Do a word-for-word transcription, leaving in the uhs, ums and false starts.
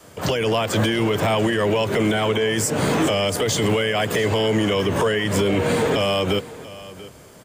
Played a lot to do with how we are welcomed nowadays, uh, especially the way I came home, you know, the parades and uh, the